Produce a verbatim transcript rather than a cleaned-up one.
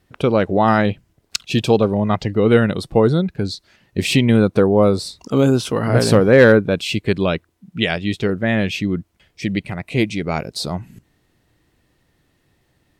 to like why she told everyone not to go there and it was poisoned, because if she knew that there was a mythosaur hiding mythosaur there that she could like yeah use to her advantage, she would she'd be kind of cagey about it. So